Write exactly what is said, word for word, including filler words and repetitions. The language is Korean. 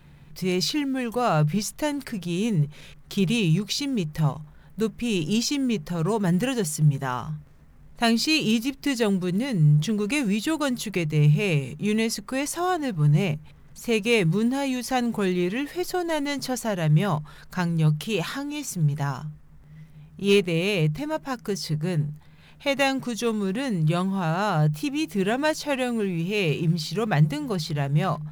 제 실물과 비슷한 크기인 길이 육십 미터, 높이 이십 미터로 만들어졌습니다. 당시 이집트 정부는 중국의 위조 건축에 대해 유네스코에 서한을 보내 세계 문화유산 권리를 훼손하는 처사라며 강력히 항의했습니다. 이에 대해 테마파크 측은 해당 구조물은 영화와 티비 드라마 촬영을 위해 임시로 만든 것이라며